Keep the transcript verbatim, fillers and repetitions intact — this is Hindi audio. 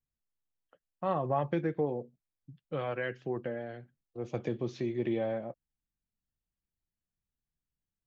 हाँ वहाँ पे देखो, रेड फोर्ट है, फतेहपुर सीकरी है।